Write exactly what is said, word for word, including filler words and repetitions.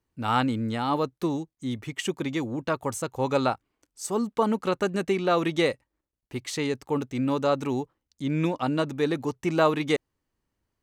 ನಾನ್ ಇನ್ಯಾವತ್ತೂ ಈ ಭಿಕ್ಷುಕ್ರಿಗೆ ಊಟ ಕೊಡ್ಸಕ್ ಹೋಗಲ್ಲ, ಸ್ವಲ್ಪನೂ ಕೃತಜ್ಞತೆ ಇಲ್ಲ ಅವ್ರಿಗೆ. ಭಿಕ್ಷೆ ಎತ್ಕೊಂಡ್ ತಿನ್ನೋದಾದ್ರೂ ಇನ್ನೂ ಅನ್ನದ್ ಬೆಲೆ ಗೊತ್ತಿಲ್ಲ ಅವ್ರಿಗೆ.